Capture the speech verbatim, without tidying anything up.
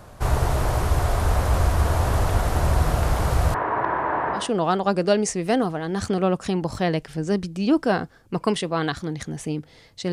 משהו נורא נורא גדול מסביבנו, אבל אנחנו לא לוקחים בו חלק, וזה בדיוק המקום שבו אנחנו נכנסים, של